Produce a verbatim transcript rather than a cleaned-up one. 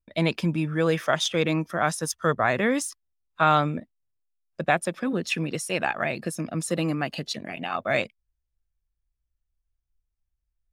and it can be really frustrating for us as providers. Um, but that's a privilege for me to say that, right? Because I'm, I'm sitting in my kitchen right now, right?